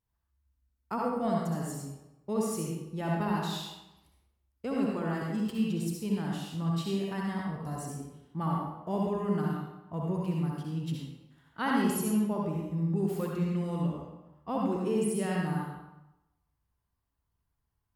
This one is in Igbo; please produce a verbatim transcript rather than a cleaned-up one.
akwụkwọ ntazi, ose, yabasị. E nwekwara ike iji spinach nọchie anya ụtazị ma ọ bụrụ na ọ bụghị maka iji. A na-esi mkpọbi mgbe ụfọdụ n'ụlọ. Ọ bụ ezie na